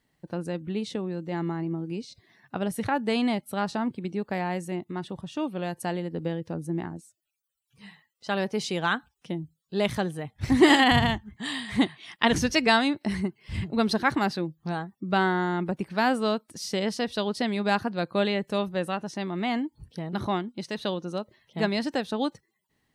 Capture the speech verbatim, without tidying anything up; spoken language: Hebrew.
על זה בלי שהוא יודע מה אני מרגיש, אבל השיחה די נעצרה שם, כי בדיוק היה איזה משהו חשוב, ולא יצא לי לדבר איתו על זה מאז. אפשר להיות ישירה? כן. לך על זה. אני חושבת שגם אם... הוא גם שכח משהו. בתקווה הזאת, שיש האפשרות שהם יהיו ביחד, והכל יהיה טוב בעזרת השם, אמן. נכון, יש את האפשרות הזאת. גם יש את האפשרות